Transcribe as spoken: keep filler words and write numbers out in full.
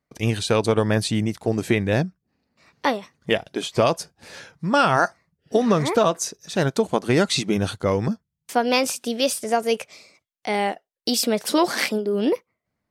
ingesteld waardoor mensen je niet konden vinden, hè? Oh ja. Ja, dus dat. Maar ondanks huh? dat zijn er toch wat reacties binnengekomen. Van mensen die wisten dat ik uh, iets met vloggen ging doen.